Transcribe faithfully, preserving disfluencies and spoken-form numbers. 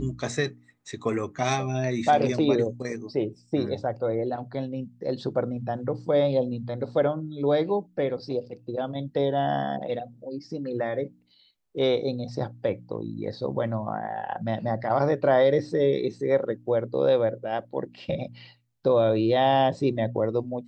un cassette, se colocaba y salían varios juegos. Sí, sí, mm. exacto. El, aunque el, el Super Nintendo fue y el Nintendo fueron luego, pero sí, efectivamente era, eran muy similares eh, en ese aspecto. Y eso, bueno, uh, me, me acabas de traer ese, ese recuerdo de verdad, porque todavía sí me acuerdo mucho.